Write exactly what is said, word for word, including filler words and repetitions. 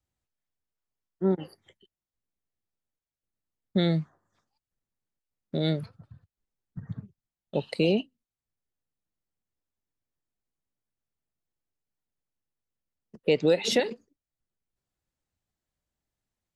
مم. مم. مم. اوكي. كانت وحشة.